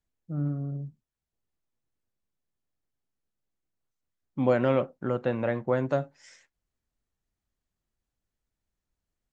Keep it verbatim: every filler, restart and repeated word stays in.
Mm, bueno, lo, lo tendré en cuenta.